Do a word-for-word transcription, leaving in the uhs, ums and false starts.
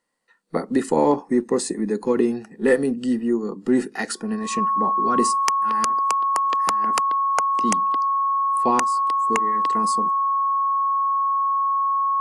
But before we proceed with the coding, let me give you a brief explanation about what is F F T, Fast Fourier Transform.